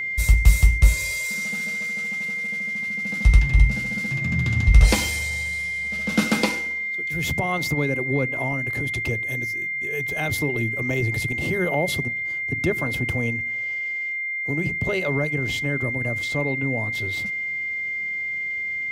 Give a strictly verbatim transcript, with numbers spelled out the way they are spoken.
It responds the way that it would on an acoustic kit, and it's, it's absolutely amazing because you can hear also the, the difference between when we play a regular snare drum, we're going to have subtle nuances.